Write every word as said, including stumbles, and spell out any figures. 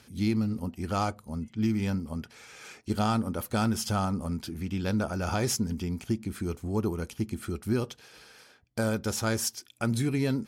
Jemen und Irak und Libyen und Iran und Afghanistan und wie die Länder alle heißen, in denen Krieg geführt wurde oder Krieg geführt wird. Das heißt, an Syrien